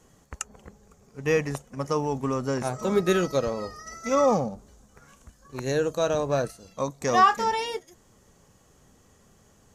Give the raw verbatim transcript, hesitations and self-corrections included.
Dead मतलब वो ग्लोजर। हाँ तुम इधर रुका रहो। क्यों इधर रुका रहो बस। Okay okay.